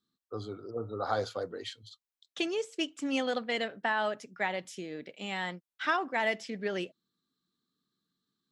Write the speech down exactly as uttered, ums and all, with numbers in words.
Those are, those are the highest vibrations. Can you speak to me a little bit about gratitude and how gratitude really